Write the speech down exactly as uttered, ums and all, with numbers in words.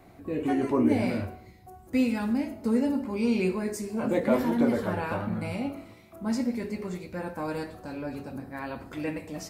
πήγε πολύ, ναι. ναι. Πήγαμε, το είδαμε πολύ λίγο, έτσι, δέκα, ούτε δέκα χαρά, ναι. Μας είπε και ο τύπος εκεί πέρα τα ωραία του τα λόγια, τα μεγάλα, που λένε κλασικά.